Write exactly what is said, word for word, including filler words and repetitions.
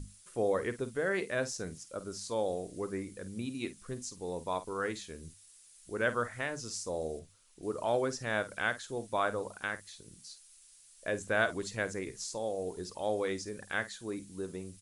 For if the very essence of the soul were the immediate principle of operation, whatever has a soul would always have actual vital actions, as that which has a soul is always an actually living